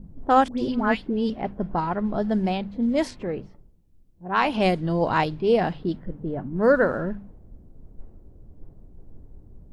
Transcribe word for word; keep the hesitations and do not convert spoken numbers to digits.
thought he might be at the bottom of the Mansion mysteries, but I had no idea he could be a murderer.